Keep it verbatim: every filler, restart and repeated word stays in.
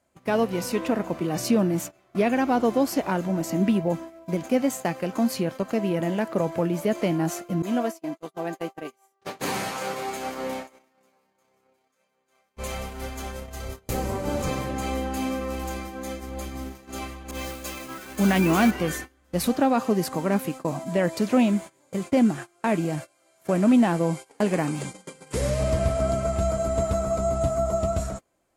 publicado dieciocho recopilaciones y ha grabado doce álbumes en vivo, del que destaca el concierto que diera en la Acrópolis de Atenas en mil novecientos noventa y tres. Un año antes de su trabajo discográfico Dare to Dream, el tema Aria fue nominado al Grammy.